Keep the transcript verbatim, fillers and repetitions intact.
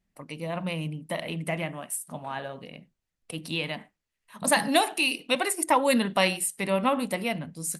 porque quedarme en, Ita- en Italia no es como algo que, que quiera. O sea, no es que, me parece que está bueno el país, pero no hablo italiano, entonces